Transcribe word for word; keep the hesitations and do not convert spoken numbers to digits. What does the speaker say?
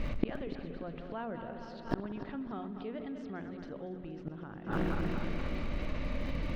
The others can collect flower dust, and when you come home, give it in smartly to the old bees in the hive.